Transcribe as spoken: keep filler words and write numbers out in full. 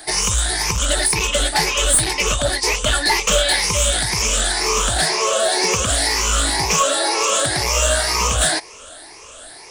You never see anybody ever see a nigga on a chick down like that.